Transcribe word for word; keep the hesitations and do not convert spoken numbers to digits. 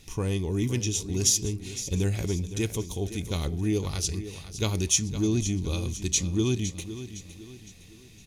praying or even just listening, and they're having difficulty, God, realizing, God, that you really do love, that you really do